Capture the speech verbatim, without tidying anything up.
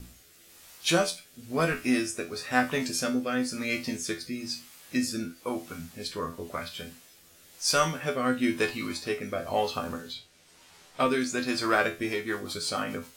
just what it is that was happening to Semmelweis in the eighteen sixties is an open historical question. Some have argued that he was taken by Alzheimer's, others that his erratic behavior was a sign of